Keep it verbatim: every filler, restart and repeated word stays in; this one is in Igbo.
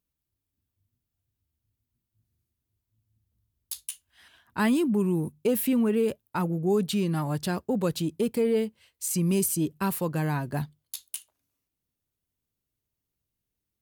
Anyị gburu efi nwere agwụgwa ojii na ọcha ụbọchị ekeresimesi afọ gara aga.